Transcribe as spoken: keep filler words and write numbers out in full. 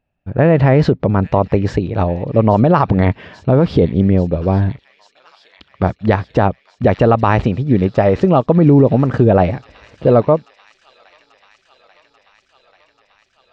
และในท้ายที่สุดประมาณตอนตีสี่เราเรานอนไม่หลับไงเราก็เขียนอีเมลแบบว่าแบบอยากจะอยากจะระบายสิ่งที่อยู่ในใจซึ่งเราก็ไม่รู้หรอกว่ามันคืออะไรอ่ะแต่เราก็